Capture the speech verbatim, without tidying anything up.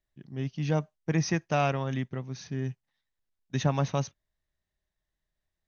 Meio que já presetaram ali pra você deixar mais fácil.